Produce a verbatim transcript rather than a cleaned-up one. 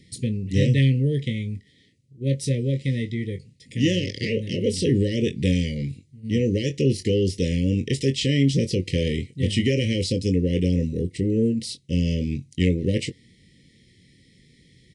has been yeah. head down working. What uh, what can they do to, to kind yeah, of I, I would say write it down. Mm-hmm. You know, write those goals down. If they change, that's okay. Yeah. But you got to have something to write down and work towards. Um, you know, write your